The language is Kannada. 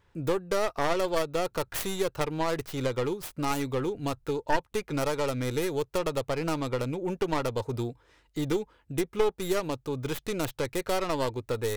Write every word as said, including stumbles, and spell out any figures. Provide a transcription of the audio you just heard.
ದೊಡ್ಡ ಆಳವಾದ ಕಕ್ಷೀಯ ಥರ್ಮಾಯ್ಡ್ ಚೀಲಗಳು, ಸ್ನಾಯುಗಳು ಮತ್ತು ಆಪ್ಟಿಕ್ ನರಗಳ ಮೇಲೆ ಒತ್ತಡದ ಪರಿಣಾಮಗಳನ್ನು ಉಂಟುಮಾಡಬಹುದು, ಇದು ಡಿಪ್ಲೋಪಿಯಾ ಮತ್ತು ದೃಷ್ಟಿ ನಷ್ಟಕ್ಕೆ ಕಾರಣವಾಗುತ್ತದೆ.